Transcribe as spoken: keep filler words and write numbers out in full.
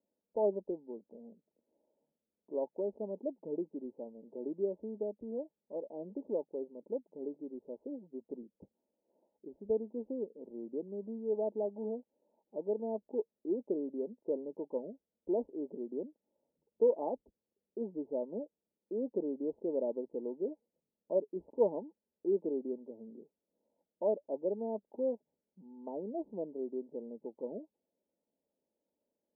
Positive बोलते हैं। Clockwise का मतलब घड़ी की दिशा में, घड़ी भी ऐसे ही जाती है, और एंटी क्लॉकवाइज मतलब घड़ी की दिशा से विपरीत। इसी तरीके से रेडियन में भी ये बात लागू है। अगर मैं आपको एक रेडियन चलने को कहूँ प्लस एक रेडियन, तो आप इस दिशा में एक रेडियस के बराबर चलोगे और इसको हम एक रेडियन कहेंगे। और अगर मैं आपको माइनस वन रेडियन चलने को कहूँ